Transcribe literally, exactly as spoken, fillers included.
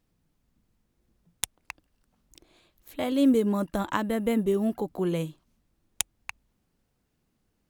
Fleling be montong abebe be ung kokoley.